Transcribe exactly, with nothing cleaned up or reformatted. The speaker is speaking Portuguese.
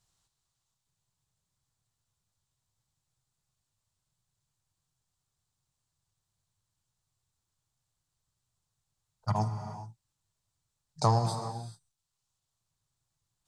Então, então,